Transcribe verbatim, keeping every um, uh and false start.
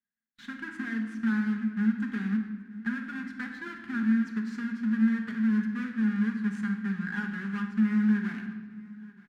shook his head, smiling once again, and with an expression of countenance which seemed to denote that he was greatly amused with something or other, walked merrily away.